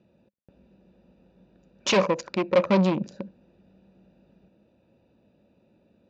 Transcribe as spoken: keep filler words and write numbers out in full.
Чеховские проходимцы.